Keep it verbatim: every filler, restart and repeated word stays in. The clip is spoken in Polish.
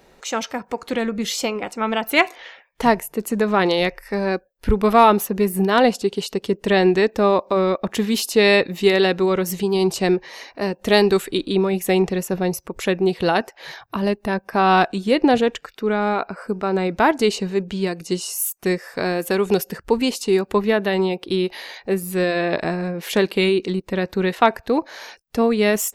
książkach, po które lubisz sięgać. Mam rację? Tak, zdecydowanie. Jak e, próbowałam sobie znaleźć jakieś takie trendy, to e, oczywiście wiele było rozwinięciem e, trendów i, i moich zainteresowań z poprzednich lat, ale taka jedna rzecz, która chyba najbardziej się wybija gdzieś z tych, e, zarówno z tych powieści i opowiadań, jak i z e, wszelkiej literatury faktu, to jest